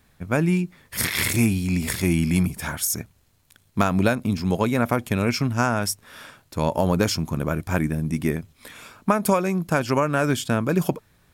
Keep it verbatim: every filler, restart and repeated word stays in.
ولی خیلی خیلی میترسه. معمولا اینجور موقع یه نفر کنارشون هست تا آمادهشون کنه برای پریدن دیگه. من تا حالا این تجربه رو نداشتم، ولی خب